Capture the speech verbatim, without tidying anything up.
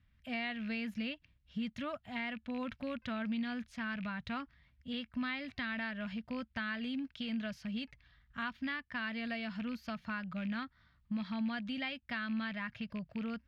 एयरवेजले Heathrow एयरपोर्टको terminal चारबाट एक mile टाढा रहेको तालिम केन्द्रसहित आफ्ना कार्यालयहरू सफा गर्न मोहम्मदीलाई काममा राखेको कुरो